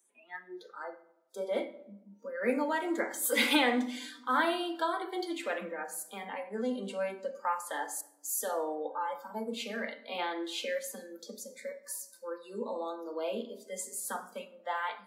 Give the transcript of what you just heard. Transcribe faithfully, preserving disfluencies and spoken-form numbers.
And I did it wearing a wedding dress. And I got a vintage wedding dress, and I really enjoyed the process. So I thought I would share it and share some tips and tricks for you along the way if this is something that